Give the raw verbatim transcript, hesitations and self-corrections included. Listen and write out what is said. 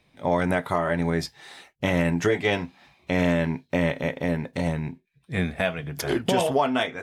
or in that car anyways, and drinking and, and, and, and, and having a good time. Just well, one night.